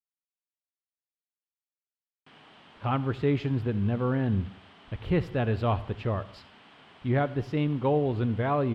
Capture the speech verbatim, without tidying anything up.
Conversations that never end. A kiss that is off the charts. You have the same goals and values